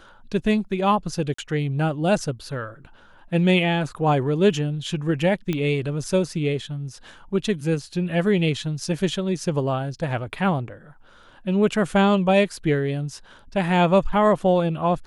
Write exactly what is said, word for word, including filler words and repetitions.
to think the opposite extreme not less absurd, and may ask why religion should reject the aid of associations which exist in every nation sufficiently civilized to have a calendar, and which are found by experience to have a powerful and often